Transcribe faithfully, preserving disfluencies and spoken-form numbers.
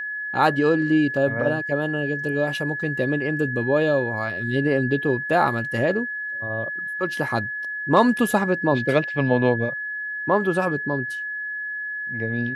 قعد يقول لي طيب انا تمام. كمان انا جبت درجه وحشه، ممكن تعملي امضه بابايا وعملي لي امضته وبتاع، عملتها له. اه. ما قلتش لحد. مامته صاحبه مامتي. اشتغلت في الموضوع بقى. مامته صاحبه مامتي. جميل.